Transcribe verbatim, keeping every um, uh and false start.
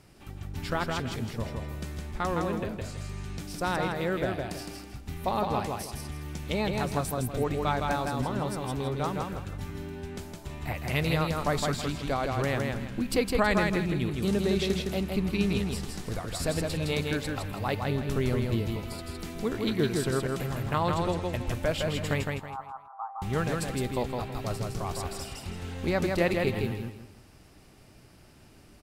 traction control, power windows, side airbags, fog lights, and has less than forty-five thousand miles on the odometer. At Antioch Chrysler Jeep Dodge Ram, we take pride in bringing you innovation and convenience with our seventeen acres of like-new pre-owned vehicles. We're eager to serve and are knowledgeable and professionally trained your next vehicle a pleasant process. We have a dedicated